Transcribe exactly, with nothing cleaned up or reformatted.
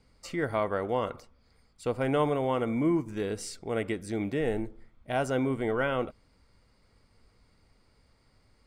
tier however I want. So if I know I'm going to want to move this when I get zoomed in, as I'm moving around,